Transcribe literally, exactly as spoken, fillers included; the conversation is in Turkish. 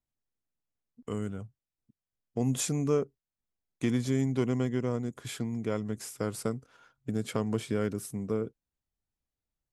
Öyle. Onun dışında geleceğin döneme göre hani kışın gelmek istersen yine Çambaşı Yaylası'nda